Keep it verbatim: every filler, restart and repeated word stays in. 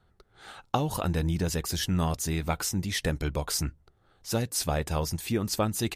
Auch an der niedersächsischen Nordsee wachsen die Stempelboxen. Seit zweitausendvierundzwanzig